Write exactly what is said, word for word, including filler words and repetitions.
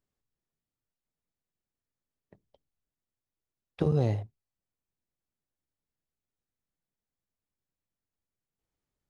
对，